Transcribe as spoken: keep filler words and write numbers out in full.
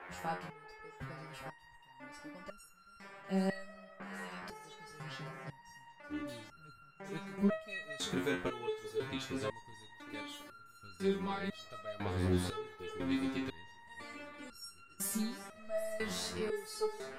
os fatos, depois por causa dos fatos, porque há isso que acontece. Uh, todas as canções achei. Como é que é escrever para outros artistas? É uma coisa que tu queres fazer mais? Também é uma resolução de dois mil e vinte e três? Sim, mas eu sou